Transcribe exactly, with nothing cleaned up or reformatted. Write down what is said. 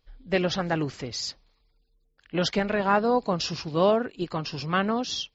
de los andaluces, los que han regado con su sudor y con sus manos